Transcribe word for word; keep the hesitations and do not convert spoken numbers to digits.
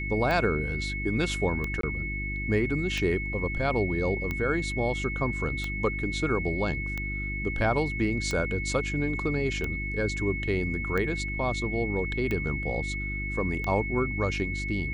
The latter is, in this form of turbine, made in the shape of a paddle wheel of very small circumference but considerable length, the paddles being set at such an inclination as to obtain the greatest possible rotative impulse from the outward rushing steam.